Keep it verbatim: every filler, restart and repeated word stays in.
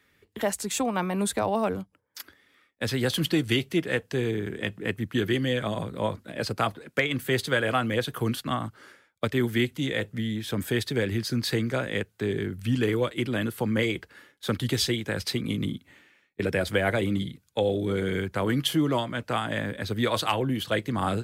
restriktioner, man nu skal overholde? Altså, jeg synes, det er vigtigt, at, at, at vi bliver ved med, at, og, altså, der, bag en festival er der en masse kunstnere, og det er jo vigtigt, at vi som festival hele tiden tænker, at øh, vi laver et eller andet format, som de kan se deres ting ind i, eller deres værker ind i. Og øh, der er jo ingen tvivl om, at der er, altså, vi har også aflyst rigtig meget